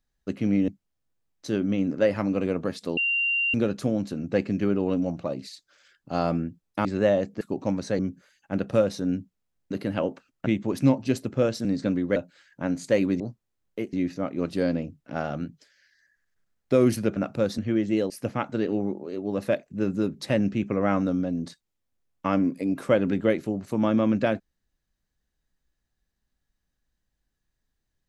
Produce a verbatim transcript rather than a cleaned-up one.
the community to mean that they haven't got to go to Bristol, they can go to Taunton, they can do it all in one place. Um, and these are there, difficult conversation and a person that can help people. It's not just the person who's going to be ready and stay with you, it's you throughout your journey. Um, those are the that person who is ill. It's the fact that it will it will affect the the ten people around them, and I'm incredibly grateful for my mum and dad.